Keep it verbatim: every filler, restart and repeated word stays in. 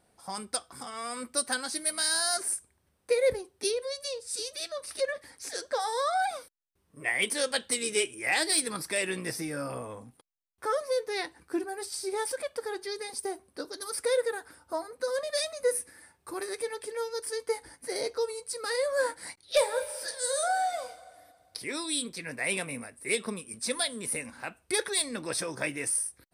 ほんと、ほんと楽しめます。テレビ、ディーブイディー、シーディー も聴ける。すごーい。内蔵バッテリーで野外でも使えるんですよ。コンセントや車のシガーソケットから充電してどこでも使えるから本当に便利です。これだけの機能がついて税込みいちまんえんは安い。きゅうインチの大画面は税込みいちまんにせんはっぴゃくえんのご紹介です。